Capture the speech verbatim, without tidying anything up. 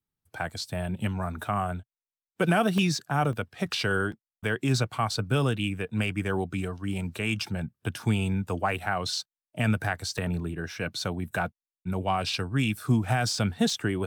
Pakistan, Imran Khan. But now that he's out of the picture, there is a possibility that maybe there will be a re-engagement between the White House and the Pakistani leadership. So we've got Nawaz Sharif, who has some history with